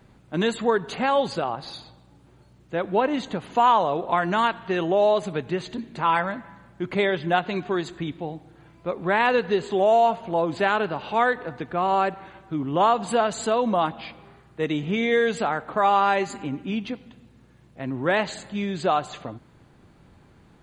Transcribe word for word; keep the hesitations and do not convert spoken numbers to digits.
And this word tells us that what is to follow are not the laws of a distant tyrant who cares nothing for his people, but rather this law flows out of the heart of the God who loves us so much that he hears our cries in Egypt and rescues us from